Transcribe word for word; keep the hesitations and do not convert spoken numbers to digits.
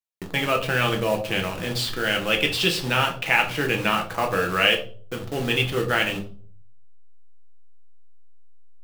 Think about turning on the Golf Channel, Instagram. Like, it's just not captured and not covered, right? Then pull Mini Tour Grinding.